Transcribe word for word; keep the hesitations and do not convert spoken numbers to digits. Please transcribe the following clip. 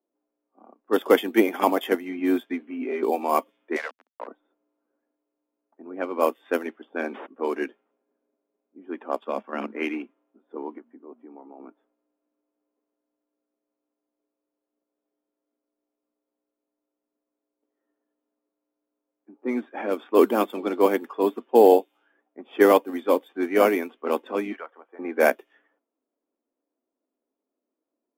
Uh, first question being, how much have you used the V A O M O P data resource? And we have about seventy percent voted. Usually tops off around eighty, so we'll give people a few more moments. And things have slowed down, so I'm going to go ahead and close the poll and share out the results to the audience, but I'll tell you, Doctor Matheny, that